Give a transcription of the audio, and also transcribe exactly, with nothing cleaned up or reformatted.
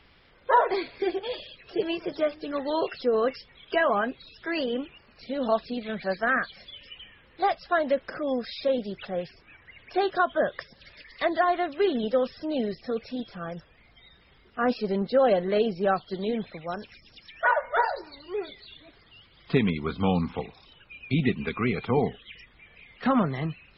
Timmy suggesting a walk, George. Go on, scream. Too hot even for that. Let's find a cool, shady place. Take our books, and either read or snooze till tea time. I should enjoy a lazy afternoon for once. Timmy was mournful. He didn't agree at all. Come on then,